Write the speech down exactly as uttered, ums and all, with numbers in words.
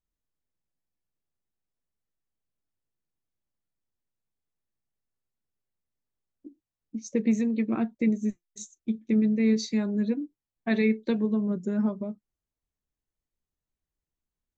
İşte bizim gibi Akdeniz ikliminde yaşayanların arayıp da bulamadığı hava.